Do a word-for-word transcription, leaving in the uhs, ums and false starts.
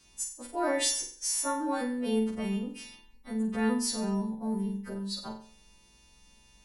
Of course, someone made the bank, and the brown soil only goes up.